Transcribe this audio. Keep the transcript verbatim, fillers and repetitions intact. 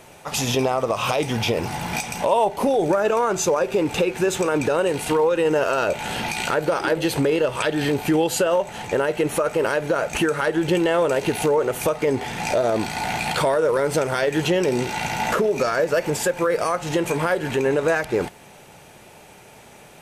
Oxygen out of the hydrogen. Oh, cool, right on. So I can take this when I'm done and throw it in a, uh, I've got, I've just made a hydrogen fuel cell, and I can fucking, I've got pure hydrogen now, and I can throw it in a fucking um, car that runs on hydrogen, and cool, guys, I can separate oxygen from hydrogen in a vacuum.